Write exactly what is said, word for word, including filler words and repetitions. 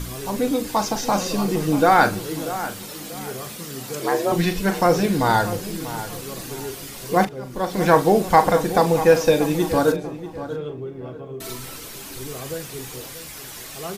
Talvez eu faça assassino divindade, mas meu objetivo é fazer mago. Eu acho que no próximo já vou upar para tentar manter a série de vitórias.